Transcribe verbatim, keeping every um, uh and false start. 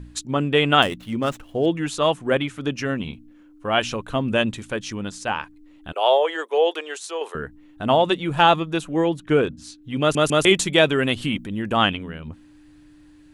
Next Monday night you must hold yourself ready for the journey, for I shall come then to fetch you in a sack, and all your gold and your silver, and all that you have of this world's goods, you must, must, must lay together in a heap in your dining room.